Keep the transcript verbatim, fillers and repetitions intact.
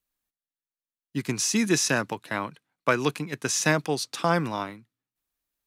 You can see the sample count by looking at the sample's timeline